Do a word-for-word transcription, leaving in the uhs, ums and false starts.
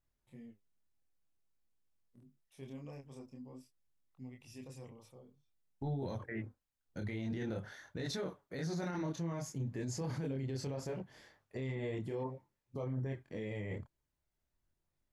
que sería uno de pasatiempos como que quisiera hacerlo, ¿sabes? Uh, ok. Ok, entiendo. De hecho, eso suena mucho más intenso de lo que yo suelo hacer. Eh, yo actualmente